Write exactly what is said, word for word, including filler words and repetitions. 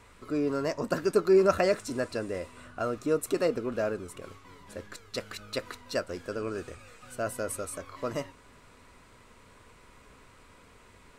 特有のね、オタク特有の早口になっちゃうんで、あの、気をつけたいところであるんですけどね。さあ、くっちゃくっちゃくっちゃといったところでね。さあさあさあさあ、ここね。